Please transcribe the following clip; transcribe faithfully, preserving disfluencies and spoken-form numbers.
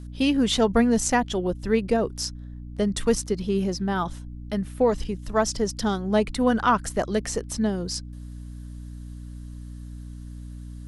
He who shall bring the satchel with three goats. Then twisted he his mouth, and forth he thrust his tongue like to an ox that licks its nose.